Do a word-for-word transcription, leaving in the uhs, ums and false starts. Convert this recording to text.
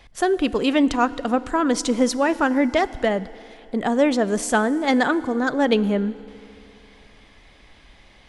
Some people even talked of a promise to his wife on her deathbed, and others of the son and the uncle not letting him.